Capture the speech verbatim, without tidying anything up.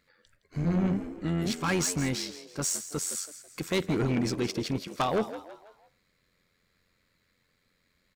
Hm, ich weiß nicht. Das, das gefällt mir irgendwie nicht so richtig. Und ich war auch